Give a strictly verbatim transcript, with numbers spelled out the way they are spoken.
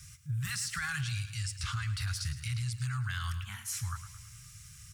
This strategy is time-tested. It has been around yes. for